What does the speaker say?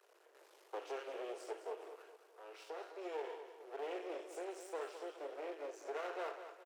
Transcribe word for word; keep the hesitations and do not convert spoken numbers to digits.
Pa čak i vinske potoke. A šta ti je vrijedi cesta, što ti vrijedi zgrada,